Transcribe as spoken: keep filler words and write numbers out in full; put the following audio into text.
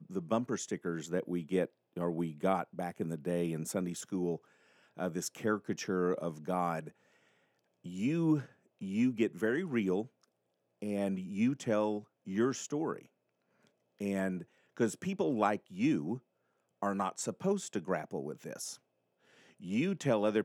the bumper stickers that we get, or we got back in the day in Sunday school, uh, this caricature of God, you you get very real, and you tell your story. And because people like you are not supposed to grapple with this. You tell other